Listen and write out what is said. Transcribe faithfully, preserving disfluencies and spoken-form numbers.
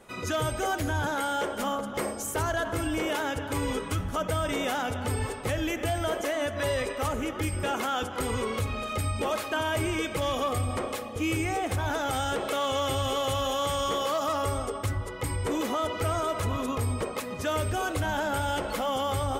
जगन्नाथ सारा दुनिया को दुख दरिया को हेली देल जेबे कहिबी काहाकू पटाइब किए हाथ कुह प्रभु जगन्नाथ।